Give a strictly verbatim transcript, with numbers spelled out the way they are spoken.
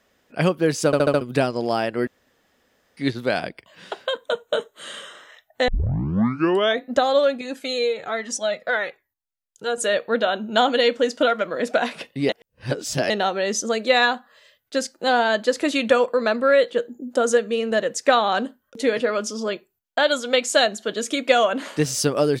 I hope there's some down the line where Goose back. Donald and Goofy are just like, all right, that's it, we're done. Naminé, please put our memories back. Yeah. And Naminé's just like, yeah, just uh, just because you don't remember it doesn't mean that it's gone. To which everyone's just like, that doesn't make sense, but just keep going. This is some other